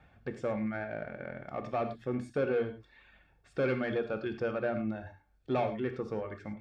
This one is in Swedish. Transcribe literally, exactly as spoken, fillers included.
liksom, eh, att vi hade fått en större, större möjlighet att utöva den eh, lagligt och så liksom.